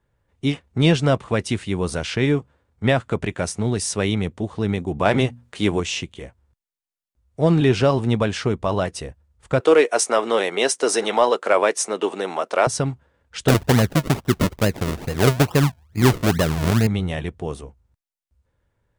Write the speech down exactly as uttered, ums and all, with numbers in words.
И, нежно обхватив его за шею, мягко прикоснулась своими пухлыми губами к его щеке. Он лежал в небольшой палате, в которой основное место занимала кровать с надувным матрасом, что автоматически подхватывался воздухом, если больные меняли позу.